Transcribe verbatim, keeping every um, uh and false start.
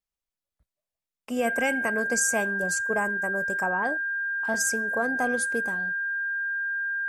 Qui a trenta no té seny i als quaranta no té cabal, als cinquanta a l'hospital.